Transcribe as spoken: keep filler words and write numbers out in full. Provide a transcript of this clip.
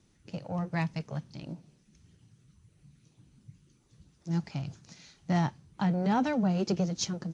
Okay, or graphic lifting. Okay, the another way to get a chunk of